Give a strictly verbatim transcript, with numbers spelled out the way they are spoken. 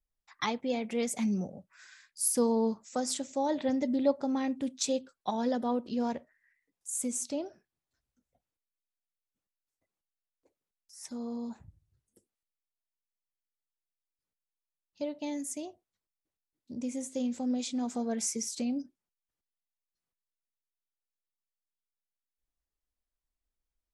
I P address, and more. So first of all, run the below command to check all about your system. So here you can see this is the information of our system.